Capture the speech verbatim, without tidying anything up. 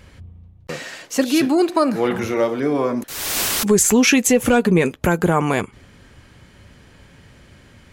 Сергей Бунтман. Ольга Журавлева. Вы слушаете фрагмент программы.